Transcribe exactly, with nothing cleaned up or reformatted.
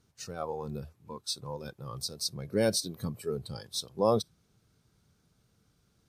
travel and the books and all that nonsense. My grants didn't come through in time. So long.